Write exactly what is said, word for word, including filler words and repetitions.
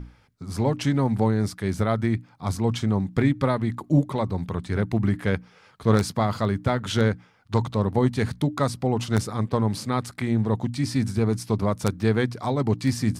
zločinom vojenskej zrady a zločinom prípravy k úkladom proti republike, ktoré spáchali tak, že doktor Vojtech Tuka spoločne s Antonom Snadským v roku devätnásť dvadsaťdeväť alebo devätnásť